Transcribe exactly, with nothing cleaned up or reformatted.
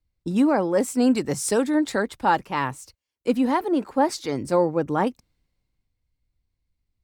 You are listening to the Sojourn Church podcast. If you have any questions or would like to